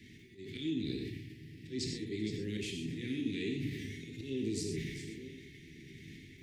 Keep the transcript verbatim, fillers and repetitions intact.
Only, peacekeeping operation, the only, uphold is the